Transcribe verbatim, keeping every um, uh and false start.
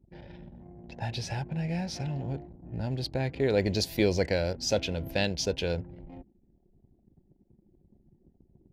Did that just happen, I guess? I don't know what... Now I'm just back here. Like, it just feels like a such an event, such a...